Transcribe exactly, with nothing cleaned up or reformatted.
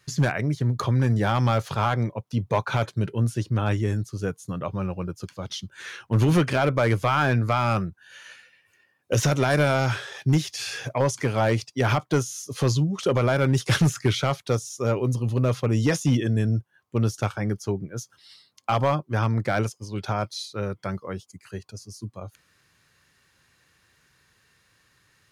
Müssen wir eigentlich im kommenden Jahr mal fragen, ob die Bock hat, mit uns sich mal hier hinzusetzen und auch mal eine Runde zu quatschen. Und wo wir gerade bei Wahlen waren, es hat leider nicht ausgereicht. Ihr habt es versucht, aber leider nicht ganz geschafft, dass äh, unsere wundervolle Jessie in den Bundestag reingezogen ist. Aber wir haben ein geiles Resultat äh, dank euch gekriegt. Das ist super.